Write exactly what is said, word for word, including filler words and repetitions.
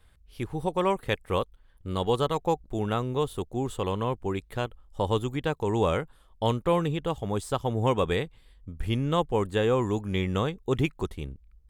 শিশুসকলৰ ক্ষেত্ৰত, নৱজাতকক পূৰ্ণাংগ চকুৰ চলনৰ পৰীক্ষাত সহযোগিতা কৰোৱাৰ অন্তৰ্নিহিত সমস্যাসমূহৰ বাবে ভিন্ন পৰ্যায়ৰ ৰোগ নিৰ্ণয় অধিক কঠিন।